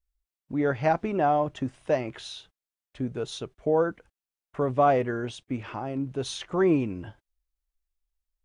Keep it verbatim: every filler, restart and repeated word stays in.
We are happy now to thanks to the support providers behind the screen.